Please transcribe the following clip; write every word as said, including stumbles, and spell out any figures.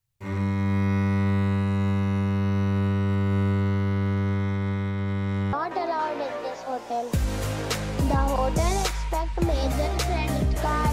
Not allowed in this hotel. The hotel expects major credit cards.